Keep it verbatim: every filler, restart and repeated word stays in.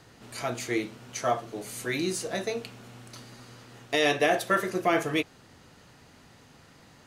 country tropical freeze, I think. And that's perfectly fine for me.